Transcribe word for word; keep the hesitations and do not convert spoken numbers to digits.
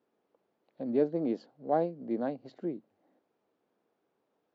And the other thing is, why deny history?